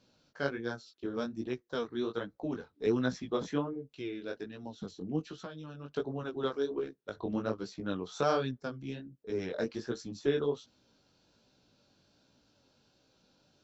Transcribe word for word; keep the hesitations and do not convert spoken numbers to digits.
cargas que van directa al río Trancura. Es una situación que la tenemos hace muchos años en nuestra comuna de Curarrehue. Las comunas vecinas lo saben también. Eh, hay que ser sinceros.